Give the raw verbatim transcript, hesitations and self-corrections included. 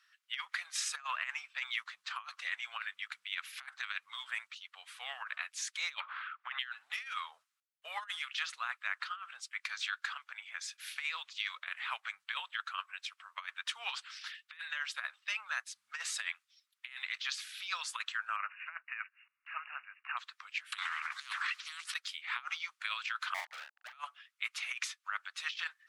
You can sell anything, you can talk to anyone, and you can be effective at moving people forward at scale. When you're new, or you just lack that confidence because your company has failed you at helping build your confidence or provide the tools, then there's that thing that's missing, and it just feels like you're not effective. Sometimes it's tough to put your finger on it. Here's the key. How do you build your confidence? Well, it takes repetition,